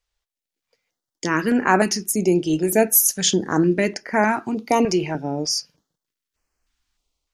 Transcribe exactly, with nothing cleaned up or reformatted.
Darin arbeitet sie den Gegensatz zwischen Ambedkar und Gandhi heraus.